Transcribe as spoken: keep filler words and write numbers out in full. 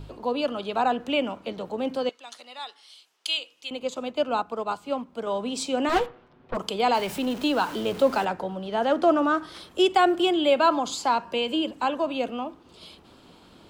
Gobierno llevar al Pleno el documento del Plan General, que tiene que someterlo a aprobación provisional, porque ya la definitiva le toca a la comunidad autónoma, y también le vamos a pedir al Gobierno